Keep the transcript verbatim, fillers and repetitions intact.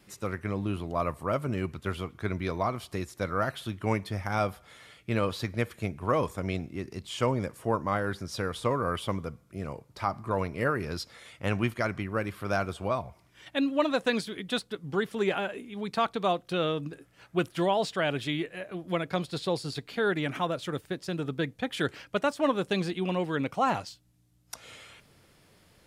that are going to lose a lot of revenue, but there's going to be a lot of states that are actually going to have, you know, significant growth. I mean, it, it's showing that Fort Myers and Sarasota are some of the, you know, top growing areas, and we've got to be ready for that as well. And one of the things, just briefly, uh, we talked about uh, withdrawal strategy when it comes to Social Security and how that sort of fits into the big picture. But that's one of the things that you went over in the class.